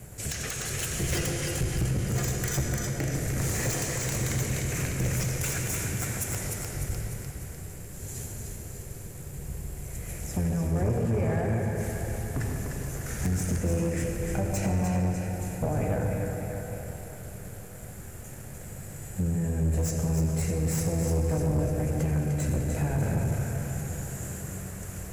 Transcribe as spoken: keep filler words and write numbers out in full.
So I'm going to right here is the big attend wire. And then I'm just going to slowly double it right down to the pattern.